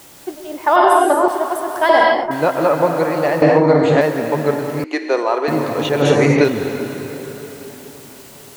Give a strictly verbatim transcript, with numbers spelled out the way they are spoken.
الحوادث ما تكونش لا حصلت خلل. لا لا بنجر ايه اللي عادي؟ بنجر مش عادي، البنجر ده تقيل جدا، العربيه دي بتبقى شايله سبعين طن.